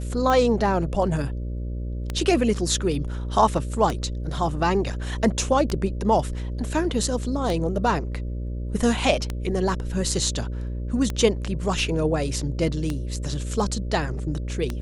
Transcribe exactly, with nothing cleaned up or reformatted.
flying down upon her. She gave a little scream, half of fright and half of anger, and tried to beat them off, and found herself lying on the bank, with her head in the lap of her sister, who was gently brushing away some dead leaves that had fluttered down from the tree.